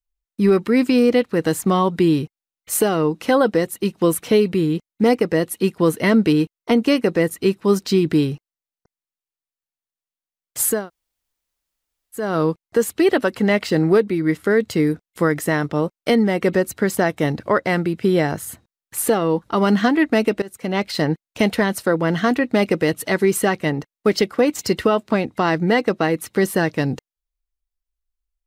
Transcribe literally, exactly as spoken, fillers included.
You abbreviate it with a small b. So, kilobits equals K B, megabits equals M B, and gigabits equals G B. So, so, the speed of a connection would be referred to, for example, in megabits per second, or M B P S. So, a one hundred megabits connection can transfer one hundred megabits every second, which equates to twelve point five megabytes per second.